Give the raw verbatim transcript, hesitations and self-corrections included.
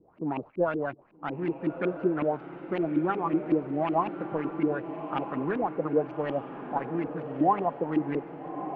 Australia, uh, he's been thirteen or filling young on is one off the first year, uh, from Rimlock to the Woods Trail, uh, he is just one off the region.